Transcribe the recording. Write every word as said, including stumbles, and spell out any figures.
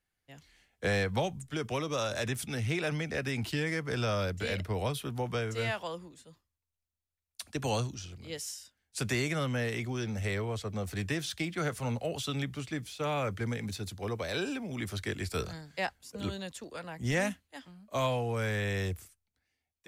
Ja. Uh, hvor bliver brylluppet? Er det sådan helt almindeligt? Er det en kirke, eller det, er det på Rådhuset? Hvor, hvad, det er Rådhuset. Det er på Rådhuset, simpelthen? Yes. Så det er ikke noget med ikke ud i en have og sådan noget? Fordi det skete jo her for nogle år siden lige pludselig, så blev man inviteret til bryllup på alle mulige forskellige steder. Mm. Ja, sådan ude i naturen. Ja, ja. Og øh, det